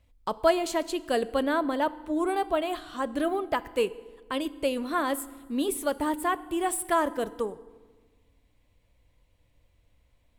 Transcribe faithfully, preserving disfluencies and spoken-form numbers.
अपयशाची कल्पना मला पूर्णपणे हादरवून टाकते आणि तेव्हाच मी स्वतःचा तिरस्कार करतो.